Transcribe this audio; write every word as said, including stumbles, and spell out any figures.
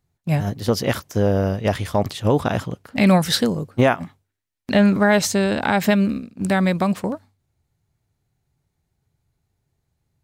Ja. Uh, dus dat is echt uh, ja, gigantisch hoog eigenlijk. Enorm verschil ook. Ja. En waar is de A F M daarmee bang voor?